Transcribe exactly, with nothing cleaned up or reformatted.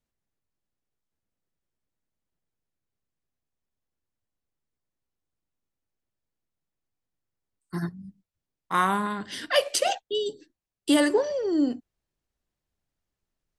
Ah, ah. Ay, che, ¿y, y algún